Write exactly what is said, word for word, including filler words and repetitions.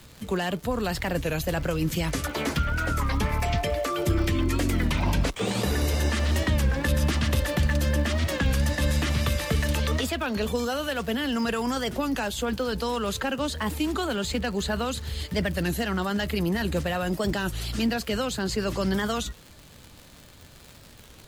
circular por las carreteras de la provincia. Sepan que el juzgado de lo penal número uno de Cuenca ha suelto de todos los cargos a cinco de los siete acusados de pertenecer a una banda criminal que operaba en Cuenca, mientras que dos han sido condenados